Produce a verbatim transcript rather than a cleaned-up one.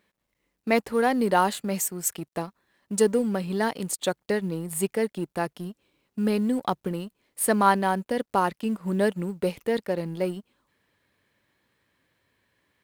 ਮੈਂ ਥੋੜ੍ਹਾ ਨਿਰਾਸ਼ ਮਹਿਸੂਸ ਕੀਤਾ ਜਦੋਂ ਮਹਿਲਾ ਇੰਸਟ੍ਰਕਟਰ ਨੇ ਜ਼ਿਕਰ ਕੀਤਾ ਕਿ ਮੈਨੂੰ ਆਪਣੇ ਸਮਾਨਾਂਤਰ ਪਾਰਕਿੰਗ ਹੁਨਰ ਨੂੰ ਬਿਹਤਰ ਕਰਨ ਲਈ